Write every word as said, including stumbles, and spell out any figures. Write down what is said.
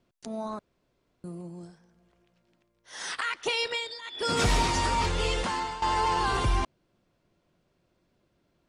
One, two. I came in like a